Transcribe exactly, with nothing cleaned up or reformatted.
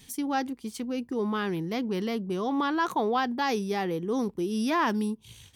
síwájú kì í ṣe pé kí o máa rìn lẹ́gbẹ̀lẹ́gbẹ̀. Ọmọ alákàn wá dá ìyá rẹ̀ lóhùn pé ìyá mi